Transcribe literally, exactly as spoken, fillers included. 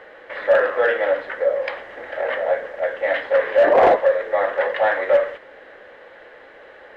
Started thirty minutes ago. I, I can't say that.